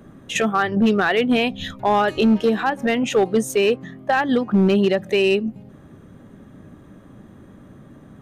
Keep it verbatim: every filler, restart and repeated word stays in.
शोहान भी मैरिड हैं और इनके हस्बैंड शोबिज़ से ताल्लुक नहीं रखते।